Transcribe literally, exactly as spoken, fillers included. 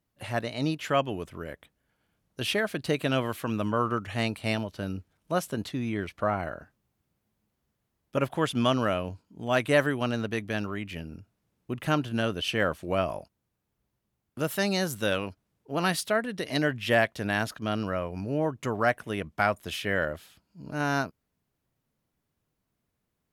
had any trouble with Rick. The sheriff had taken over from the murdered Hank Hamilton less than two years prior. But of course Monroe, like everyone in the Big Bend region, would come to know the sheriff well. The thing is, though, when I started to interject and ask Monroe more directly about the sheriff, uh,